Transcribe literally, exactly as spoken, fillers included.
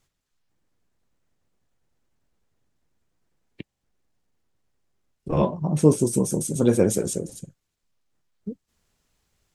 そうそうそうそうそう、それそれそれそれそれ。